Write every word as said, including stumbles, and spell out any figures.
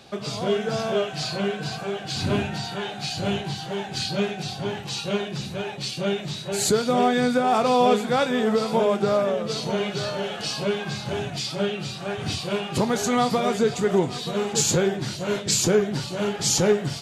صدای زهراش غریب مادر تو مثل من فقط ذکر بگو شیم شیم شیم